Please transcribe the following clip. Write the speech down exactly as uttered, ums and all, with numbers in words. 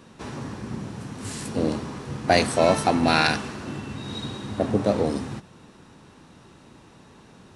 ไปขอขมาพระพุทธองค์